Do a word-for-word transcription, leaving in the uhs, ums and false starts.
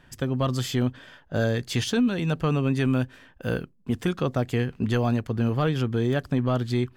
Z tego bardzo się cieszymy i na pewno będziemy nie tylko takie działania podejmowali, żeby jak najbardziej